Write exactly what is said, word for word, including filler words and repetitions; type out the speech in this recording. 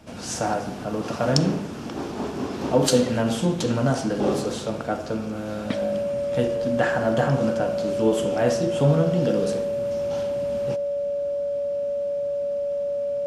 ساعة هلو تقرني أو سيدنا نسوق المناس اللي وصلنا كاتم هيت دحنا دحنا كنا تات زوسو معيسي بسومنا بدين قالوا